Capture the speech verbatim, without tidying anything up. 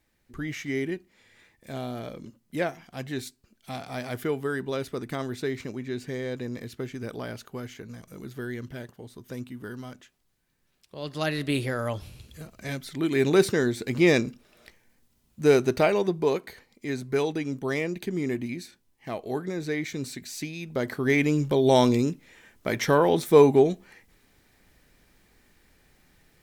Appreciate it. Um, yeah, I just, I, I feel very blessed by the conversation that we just had, and especially that last question. That, that was very impactful. So thank you very much. Well, delighted to be here, Earl. Yeah, absolutely. And listeners, again, the, the title of the book is Building Brand Communities, How Organizations Succeed by Creating Belonging, by Charles Vogel.